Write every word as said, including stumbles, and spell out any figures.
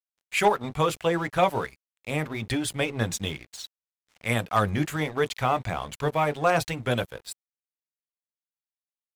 shorten post-play recovery, and reduce maintenance needs. And our nutrient-rich compounds provide lasting benefits